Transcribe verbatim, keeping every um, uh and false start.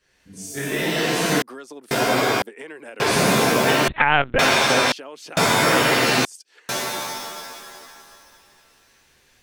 Grizzled of internet or have that shell shock.